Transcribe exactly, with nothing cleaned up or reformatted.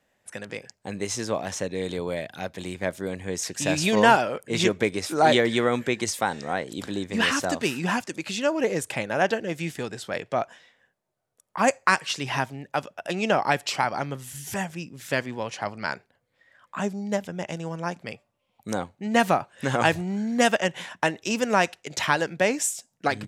it's going to be. And this is what I said earlier, where I believe everyone who is successful you, you know, is you, your biggest, like, you're your own biggest fan, right? You believe in you yourself. You have to be, you have to, because you know what it is, Kane, and I don't know if you feel this way, but I actually have, I've, and you know, I've traveled, I'm a very, very well-traveled man. I've never met anyone like me. No. Never. No. I've never, and, and even like in talent-based, like mm-hmm.